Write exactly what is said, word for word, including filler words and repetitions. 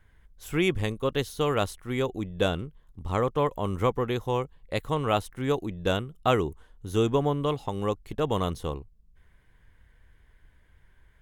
শ্ৰী ভেংকটেশ্বৰ ৰাষ্ট্ৰীয় উদ্যান ভাৰতৰ অন্ধ্ৰ প্ৰদেশৰ এখন ৰাষ্ট্ৰীয় উদ্যান আৰু জৈৱমণ্ডল সংৰক্ষিত বনাঞ্চল।